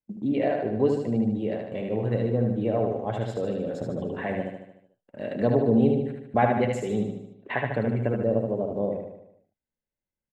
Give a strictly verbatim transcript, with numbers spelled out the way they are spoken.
دقيقة وجزء من دقيقة، يعني جابوها تقريبا دقيقة وعشر ثواني مثلا ولا حاجة. آه، جابوا جونين بعد الدقيقة تسعين، الحكم كان مدي ثلاث دقايق بدل أربعة.